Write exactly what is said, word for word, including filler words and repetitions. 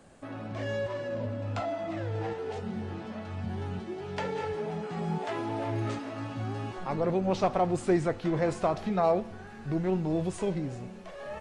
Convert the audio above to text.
Agora eu vou mostrar para vocês aqui o resultado final do meu novo sorriso.